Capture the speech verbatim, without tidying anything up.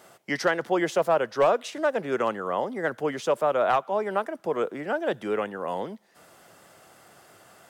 You're trying to pull yourself out of drugs. You're not going to do it on your own. You're going to pull yourself out of alcohol. You're not going to pull it, you're not going to do it on your own.